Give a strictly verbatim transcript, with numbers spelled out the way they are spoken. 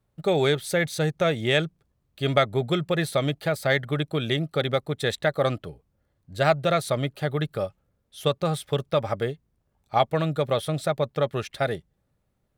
ଙ୍କ ୱେବ୍‌ସାଇଟ୍ ସହିତ ୟେଲ୍‌ପ୍ କିମ୍ବା ଗୁଗୁଲ୍ ପରି ସମୀକ୍ଷା ସାଇଟ୍‌ଗୁଡ଼ିକୁ ଲିଙ୍କ୍ କରିବାକୁ ଚେଷ୍ଟା କରନ୍ତୁ, ଯାହାଦ୍ୱାରା ସମୀକ୍ଷାଗୁଡ଼ିକ ସ୍ୱତଃସ୍ଫୂର୍ତ୍ତ ଭାବେ ଆପଣଙ୍କ ପ୍ରଶଂସାପତ୍ର ପୃଷ୍ଠାରେ